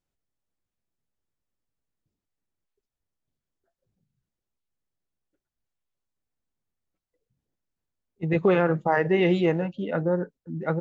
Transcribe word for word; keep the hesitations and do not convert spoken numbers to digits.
ये देखो यार, फायदे यही है ना कि अगर अगर